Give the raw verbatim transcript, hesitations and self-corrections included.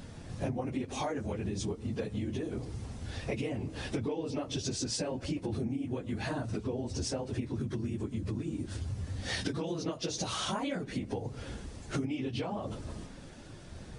and want to be a part of what it is what you, that you do. Again, the goal is not just to sell people who need what you have. The goal is to sell to people who believe what you believe. The goal is not just to hire people who need a job.